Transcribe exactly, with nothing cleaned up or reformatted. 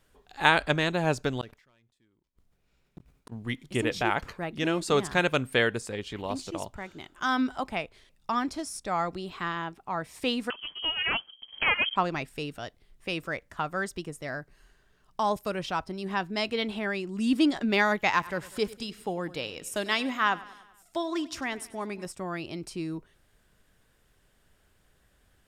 A- Amanda has been like trying to re- get it back, pregnant? You know, so yeah. It's kind of unfair to say she lost it all. She's pregnant. Um. Okay. On to Star. We have our favorite, probably my favorite favorite covers because they're all photoshopped, and you have Meghan and Harry leaving America after fifty-four days. So now you have fully transforming the story into